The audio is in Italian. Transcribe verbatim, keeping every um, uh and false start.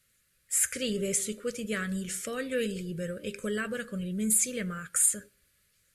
Scrive sui quotidiani Il Foglio e Libero e collabora con il mensile Max.